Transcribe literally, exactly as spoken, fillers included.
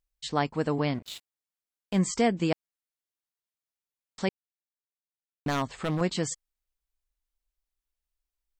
like with a winch. Instead, the mouth from which a